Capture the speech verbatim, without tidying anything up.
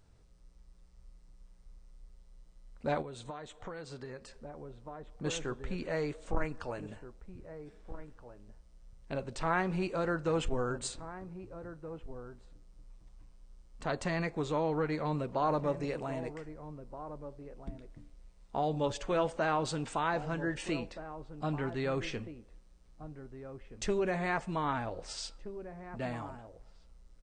That was Vice President, that was Vice President Mister P A Franklin. Mister P A Franklin. And at the time he uttered those words, at the time he uttered those words, Titanic was already on the bottom of the Atlantic. Already on the bottom of the Atlantic. Almost twelve thousand five hundred feet under the ocean. Under the ocean. Two and a half miles Two and a half down. Miles